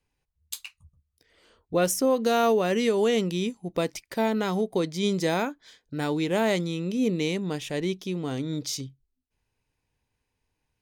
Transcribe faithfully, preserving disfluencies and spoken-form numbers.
Wasoga walio wengi hupatikana huko Jinja na wilaya nyingine mashariki mwa nchi.